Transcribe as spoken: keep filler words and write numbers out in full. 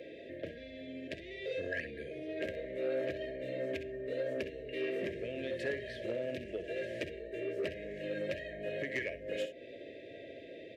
Rango. It only takes one bullet. Pick it up.